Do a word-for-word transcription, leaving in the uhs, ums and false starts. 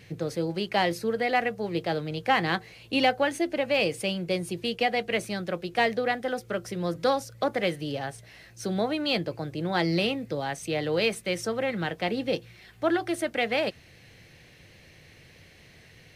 Se ubica al sur de la República Dominicana y la cual se prevé se intensifique a depresión tropical durante los próximos dos o tres días. Su movimiento continúa lento hacia el oeste sobre el Mar Caribe, por lo que se prevé